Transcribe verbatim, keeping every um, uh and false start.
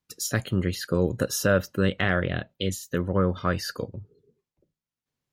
secondary school that serves the area is the Royal High School.